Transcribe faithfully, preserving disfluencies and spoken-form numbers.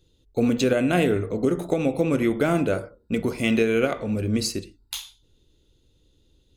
Omugyera Nile ogurikukomoka omuri Uganda niguhenderera omuri Misiri.